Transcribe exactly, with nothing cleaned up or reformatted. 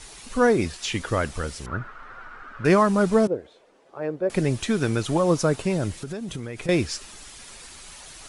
"Praised," she cried presently. "They are my brothers. I am beckoning to them as well as I can for them to make haste."